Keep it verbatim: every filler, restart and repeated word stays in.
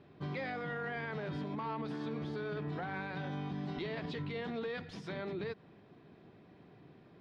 Together and it's Mama Sue surprise. Yeah, chicken lips and lit.